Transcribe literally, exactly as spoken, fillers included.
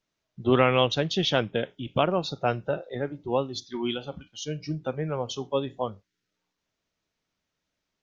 Durant els anys seixanta i part dels setanta era habitual distribuir les aplicacions juntament amb el seu codi font.